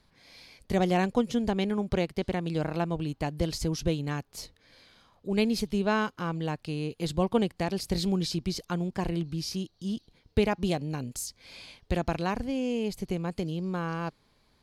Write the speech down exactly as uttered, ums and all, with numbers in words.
Treballaran conjuntament en un projecte per a millorar la mobilitat dels seus veïnats. Una iniciativa amb la que es vol connectar els tres municipis en un carril bici i per a vianants. Per a parlar d'aquest tema tenim a